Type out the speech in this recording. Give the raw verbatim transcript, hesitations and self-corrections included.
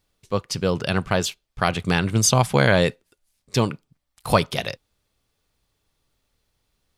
book to build enterprise project management software. I don't quite get it.